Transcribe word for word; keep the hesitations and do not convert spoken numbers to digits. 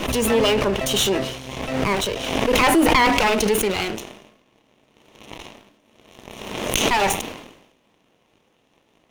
Disneyland competition, aren't you? The cousins aren't going to Disneyland. Alice.